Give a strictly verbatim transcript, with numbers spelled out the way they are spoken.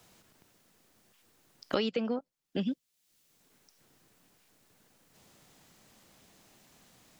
Oye, tengo ujú.